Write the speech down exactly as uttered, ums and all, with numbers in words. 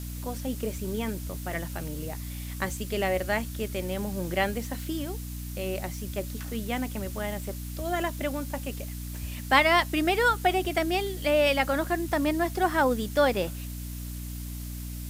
cosas y crecimiento para la familia. Así que la verdad es que tenemos un gran desafío, eh, así que aquí estoy, Yana, que me puedan hacer todas las preguntas que quieran. Para, primero, para que también eh, la conozcan también nuestros auditores.